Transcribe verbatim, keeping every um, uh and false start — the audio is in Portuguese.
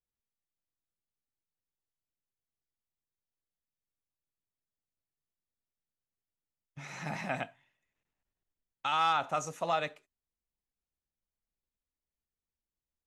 Ah, estás a falar aqui.